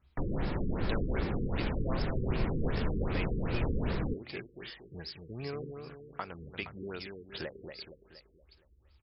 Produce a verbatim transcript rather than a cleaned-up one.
with real and ambiguous play.